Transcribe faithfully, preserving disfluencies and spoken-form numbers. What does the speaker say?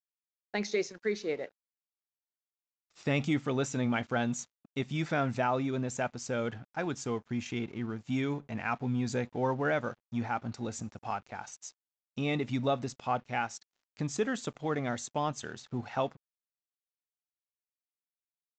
Thanks, Jason. Appreciate it. Thank you for listening, my friends. If you found value in this episode, I would so appreciate a review in Apple Music or wherever you happen to listen to podcasts. And if you love this podcast, consider supporting our sponsors who help